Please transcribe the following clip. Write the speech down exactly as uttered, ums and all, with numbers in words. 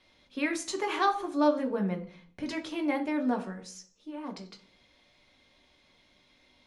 Here's to the health of lovely women, Peterkin and their lovers, he added.